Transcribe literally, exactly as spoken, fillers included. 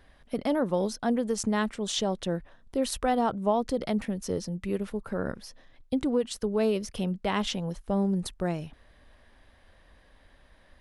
At intervals, under this natural shelter, there spread out vaulted entrances and beautiful curves, into which the waves came dashing with foam and spray.